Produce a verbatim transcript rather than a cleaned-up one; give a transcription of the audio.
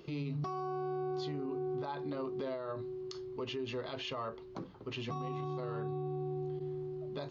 to that note there, which is your F sharp, which is your major third.